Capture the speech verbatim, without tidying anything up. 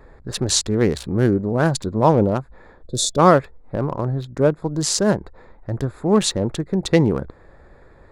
This mysterious mood lasted long enough to start him on his dreadful descent, and to force him to continue it.